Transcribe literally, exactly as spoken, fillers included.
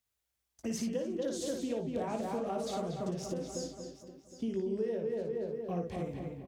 is he doesn't just feel bad for us from a distance. He lived our pain.